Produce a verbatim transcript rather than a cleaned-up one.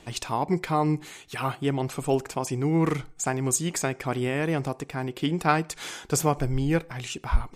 vielleicht haben kann. Ja, jemand verfolgt quasi nur seine Musik, seine Karriere und hatte keine Kindheit. Das war bei mir eigentlich überhaupt